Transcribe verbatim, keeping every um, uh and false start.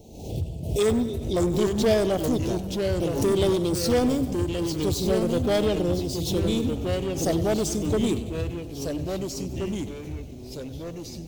en la industria de la fruta, entre las dimensiones, entonces agropecuaria, alrededor de dieciocho mil, salmones cinco mil, salmones cinco mil, salmones cinco mil.